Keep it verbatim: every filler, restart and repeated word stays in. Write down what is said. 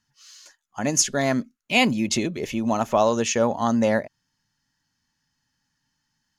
on Instagram and YouTube if you want to follow the show on there.